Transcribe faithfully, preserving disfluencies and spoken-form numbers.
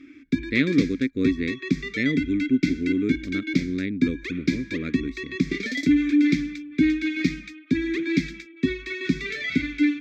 তেওঁ লগতে কয় যে তেওঁ ভুলটো পোহৰলৈ অনা অনলাইন ব্লগসমূহৰ শলাগ লৈছে।